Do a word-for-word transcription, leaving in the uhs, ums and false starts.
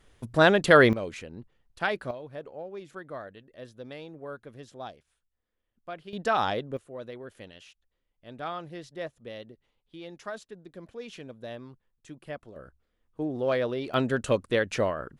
Of planetary motion, Tycho had always regarded as the main work of his life, but he died before they were finished, and on his deathbed he entrusted the completion of them to Kepler, who loyally undertook their charge.